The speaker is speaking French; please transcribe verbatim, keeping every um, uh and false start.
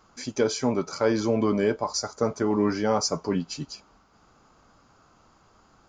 qualification de trahison donnée par certains théologiens à sa politique.